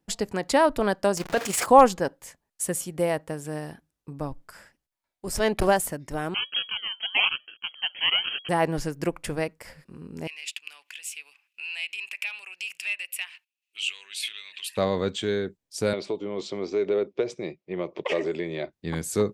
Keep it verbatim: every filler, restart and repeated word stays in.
Още в началото на този път изхождат с идеята за Бог. Освен това са двама. Заедно с друг човек. Не е нещо много красиво. На един така му родих две деца. Жоро и Свиленото става вече седемстотин осемдесет и девет песни имат по тази линия. И не са